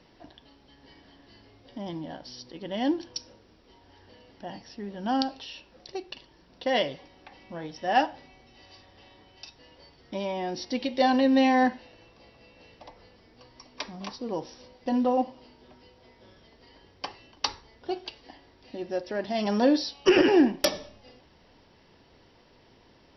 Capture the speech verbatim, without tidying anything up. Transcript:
And yeah, stick it in, back through the notch, click. Okay, raise that, and stick it down in there on this little spindle. Click. Leave that thread hanging loose.